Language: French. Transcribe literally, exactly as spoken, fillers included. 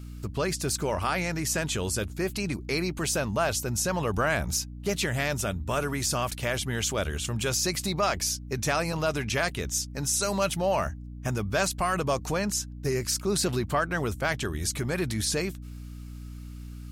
the place to score high-end essentials at fifty to eighty percent less than similar brands. Get your hands on buttery soft cashmere sweaters from just sixty bucks, Italian leather jackets, and so much more. And the best part about Quince, they exclusively partner with factories committed to safe,